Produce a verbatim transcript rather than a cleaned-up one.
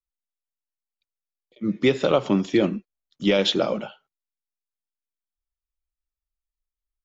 Empieza la función. Ya es la hora.